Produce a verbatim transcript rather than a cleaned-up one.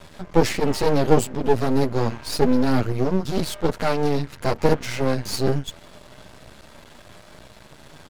poświęcenie rozbudowanego seminarium i spotkanie w katedrze z